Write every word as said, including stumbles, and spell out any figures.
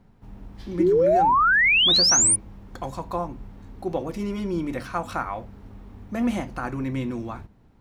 ไม่รู้เรื่องมันจะสั่งเอาข้าวกล้องกูบอกว่าที่นี่ไม่มีมีแต่ข้าวขาวแม่งไม่แหกตาดูในเมนูวะ